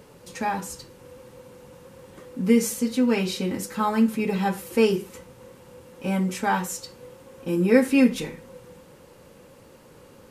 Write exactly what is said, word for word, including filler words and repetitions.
Trust. This situation is calling for you to have faith and trust in your future.